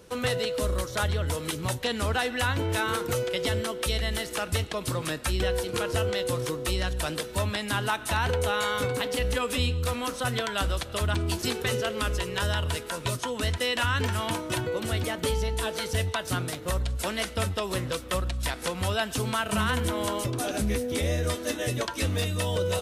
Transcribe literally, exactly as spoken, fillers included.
Me dijo Rosario lo mismo que Nora y Blanca, que ellas no quieren estar bien comprometidas sin pasar mejor sus vidas cuando comen a la carta. Ayer yo vi cómo salió la doctora y sin pensar más en nada recogió su veterano. Como ellas dicen, así se pasa mejor, con el tonto o el doctor se acomodan su marrano. ¿Para qué quiero tener yo quien me goda?